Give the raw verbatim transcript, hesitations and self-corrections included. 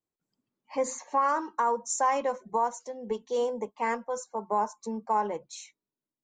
His farm outside of Boston became the campus for Boston College.